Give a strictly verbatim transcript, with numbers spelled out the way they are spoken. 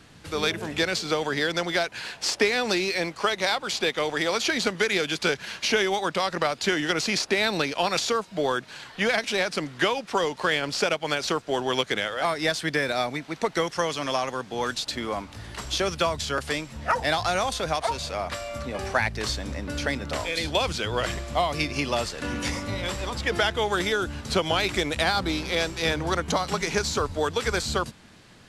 The lady from Guinness is over here, and then we got Stanley and Craig Haverstick over here. Let's show you some video just to show you what we're talking about, too. You're going to see Stanley on a surfboard. You actually had some GoPro crams set up on that surfboard we're looking at, right? Oh, yes, we did. Uh, we, we put GoPros on a lot of our boards to um, show the dog surfing, and it also helps us, uh, you know, practice and, and train the dogs. And he loves it, right? Oh, he, he loves it. and, and let's get back over here to Mike and Abby, and, and we're going to talk, look at his surfboard. Look at this surf.